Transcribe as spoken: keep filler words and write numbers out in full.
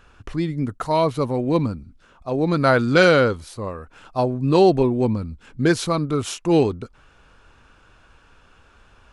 pleading the cause of a woman, a woman I love, sir, a noble woman, misunderstood.